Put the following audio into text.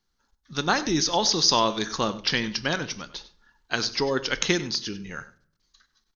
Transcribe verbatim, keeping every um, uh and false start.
The nineties also saw the club change management, as George Akins Junior